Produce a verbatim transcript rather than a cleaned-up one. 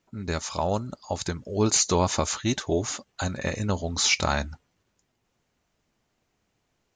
der Frauen auf dem Ohlsdorfer Friedhof ein Erinnerungsstein.